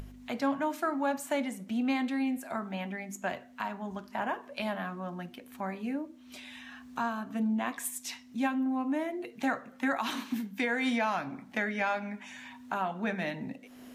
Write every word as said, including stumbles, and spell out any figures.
I don't know if her website is B Mandarins or Mandarins, but I will look that up and I will link it for you. Uh, the next young woman, they're, they're all very young. They're young uh, women.